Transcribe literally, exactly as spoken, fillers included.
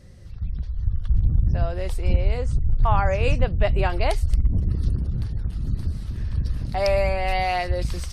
So this is Ari, the youngest. And this is